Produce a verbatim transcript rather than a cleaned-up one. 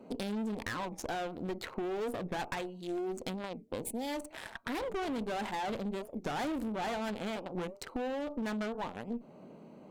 ins and outs of the tools that I use in my business, I'm going to go ahead and just dive right on in with tool number one.